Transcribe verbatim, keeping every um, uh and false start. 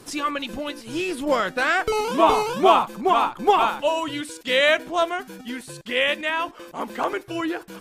See how many points he's worth, huh? Mock, mock, mock, mock. Oh, you scared, plumber? You scared now? I'm coming for you.